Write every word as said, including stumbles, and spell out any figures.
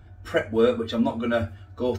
prep work, which I'm not going to go